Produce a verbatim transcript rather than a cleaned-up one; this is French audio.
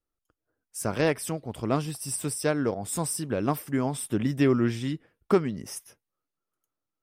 Sa réaction contre l'injustice sociale le rend sensible à l'influence de l'idéologie communiste.